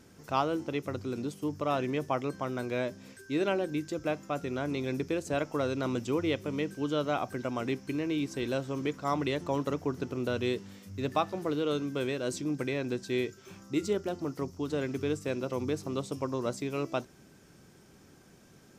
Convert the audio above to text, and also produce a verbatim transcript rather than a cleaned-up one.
காதல் திரைப்படத்துலேருந்து சூப்பராக அருமையாக பாடல் பாடினாங்க. இதனால் டிஜே பிளாக் பார்த்தீங்கன்னா நீங்கள் ரெண்டு பேரும் சேரக்கூடாது, நம்ம ஜோடி எப்போவுமே பூஜா தான் அப்படின்ற மாதிரி பின்னணி இசையில் ரொம்ப காமெடியாக கவுண்டரை கொடுத்துட்டு இருந்தார். இதை பார்க்கும் பொழுது ரொம்பவே ரசிக்கும்படியாக இருந்துச்சு. டிஜே பிளாக் மற்றும் பூஜா ரெண்டு பேரும் சேர்ந்தால் ரொம்ப சந்தோஷப்படும் ரசிகர்கள் பார்த்து